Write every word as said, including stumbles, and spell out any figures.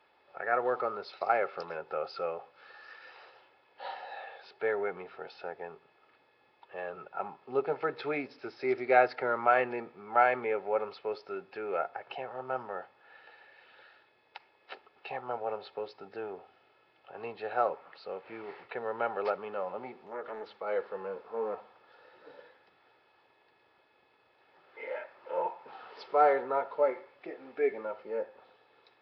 I gotta work on this fire for a minute though, so just bear with me for a second. And I'm looking for tweets to see if you guys can remind me, remind me of what I'm supposed to do. I, I can't remember. Can't remember what I'm supposed to do. I need your help. So if you can remember, let me know. Let me work on this fire for a minute. Hold on. Yeah. Oh, this fire's not quite getting big enough yet.